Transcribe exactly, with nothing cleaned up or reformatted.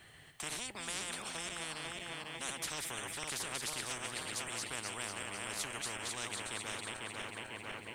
Did he make it tougher? Because obviously he's been around. Soderbergh was like, and he came back.